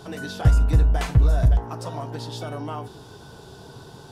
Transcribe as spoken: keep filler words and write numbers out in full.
Niggas shiesty, get it back in blood. I told my bitch to shut her mouth.